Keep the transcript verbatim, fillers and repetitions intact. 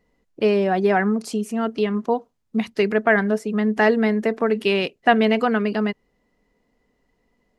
Eh, va a llevar muchísimo tiempo. Me estoy preparando así mentalmente porque también económicamente